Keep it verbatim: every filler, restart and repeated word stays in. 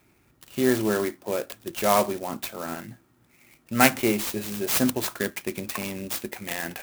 here's where we put the job we want to run. In my case, this is a simple script that contains the command